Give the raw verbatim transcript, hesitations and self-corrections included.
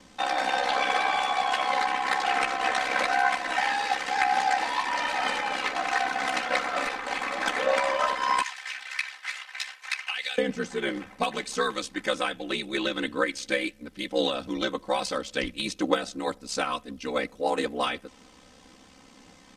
Interested in public service because I believe we live in a great state, and the people uh, who live across our state, east to west, north to south, enjoy a quality of life